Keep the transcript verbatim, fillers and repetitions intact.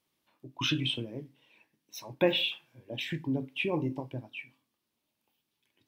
au coucher du soleil. Ça empêche la chute nocturne des températures.